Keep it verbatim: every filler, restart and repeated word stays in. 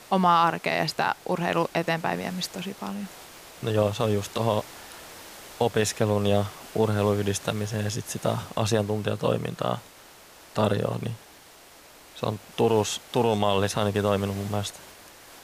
omaa arkea ja sitä urheilun eteenpäin viemistä tosi paljon. No joo, se on just tuohon opiskelun ja urheilun yhdistämiseen ja sitten sitä asiantuntijatoimintaa tarjoaa, niin se on Turus, Turun mallissa ainakin toiminut mun mielestä